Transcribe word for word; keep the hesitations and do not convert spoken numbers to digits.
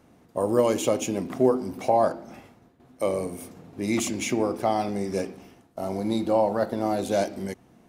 are really such an important part of the Eastern Shore economy that uh, we need to all recognize that and make